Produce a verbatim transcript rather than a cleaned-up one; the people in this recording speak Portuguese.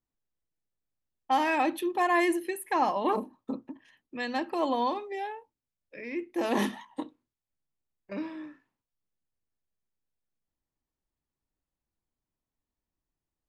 Ah, ótimo paraíso fiscal. Mas na Colômbia, eita.